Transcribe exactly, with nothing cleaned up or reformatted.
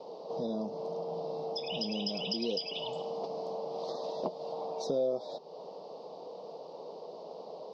you know, and then that'd be it. So